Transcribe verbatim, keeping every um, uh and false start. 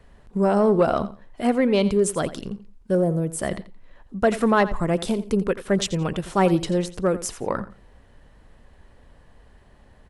Well, well, every man to his liking, the landlord said. But for my part, I can't think what Frenchmen want to fly at each other's throats for.